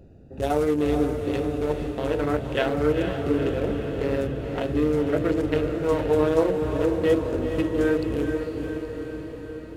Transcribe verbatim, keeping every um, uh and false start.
gallery name is James Fine Art Gallery, and I do representational oil, landscapes, and figures,